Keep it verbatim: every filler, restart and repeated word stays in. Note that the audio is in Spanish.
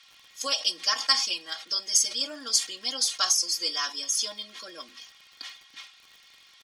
Fue en Cartagena donde se dieron los primeros pasos de la aviación en Colombia.